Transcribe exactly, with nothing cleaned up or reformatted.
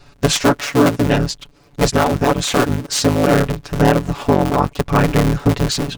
The structure of the nest is not without a certain similarity to that of the home occupied during the hunting season.